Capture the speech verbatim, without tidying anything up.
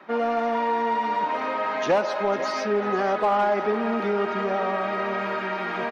Just what sin have I been guilty of?